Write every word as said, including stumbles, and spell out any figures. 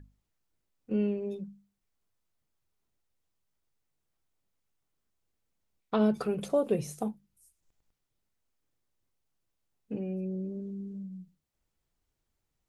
음, 아, 그런 투어도 있어? 음,